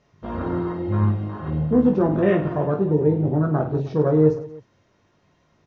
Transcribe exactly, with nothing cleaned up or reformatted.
روز جمعه انتخابات دوره نهم مجلس شورای